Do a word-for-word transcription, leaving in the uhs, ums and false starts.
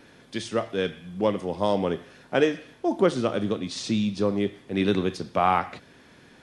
disrupt their wonderful harmony. And it, all questions like, have you got any seeds on you, any little bits of bark?